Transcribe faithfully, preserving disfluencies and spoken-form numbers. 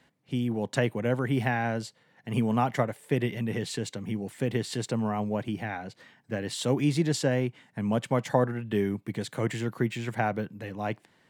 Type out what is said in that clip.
He will take whatever he has, and he will not try to fit it into his system. He will fit his system around what he has. That is so easy to say and much, much harder to do because coaches are creatures of habit. They like